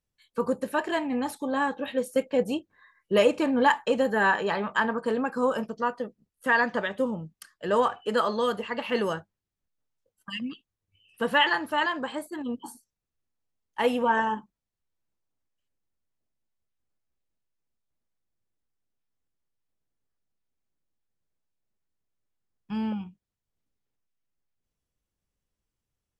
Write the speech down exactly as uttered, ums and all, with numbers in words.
فكنت فاكره ان الناس كلها هتروح للسكه دي. لقيت انه لا، ايه ده ده يعني انا بكلمك اهو، انت طلعت فعلا تابعتهم، اللي هو ايه ده، الله دي حاجه حلوه. فاهمني؟ ففعلا فعلا بحس ان الناس. ايوه. امم.